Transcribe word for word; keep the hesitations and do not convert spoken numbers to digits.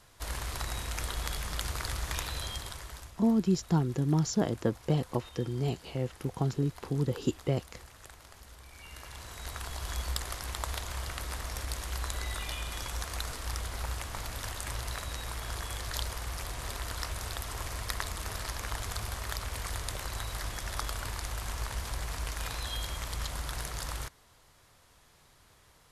All this time, the muscle at the back of the neck have to constantly pull the head back.